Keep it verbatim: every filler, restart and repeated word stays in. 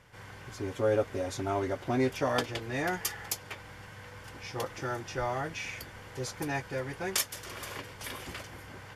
You see it's right up there. So now we got plenty of charge in there. Short-term charge. Disconnect everything.